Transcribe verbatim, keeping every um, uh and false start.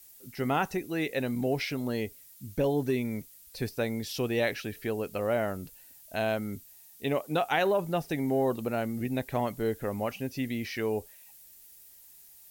dramatically and emotionally building to things so they actually feel that they're earned. Um, you know, no, I love nothing more than when I'm reading a comic book or I'm watching a T V show